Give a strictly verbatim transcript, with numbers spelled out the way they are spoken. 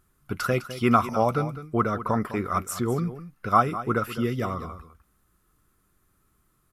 beträgt je nach Orden oder Kongregation drei oder vier Jahre.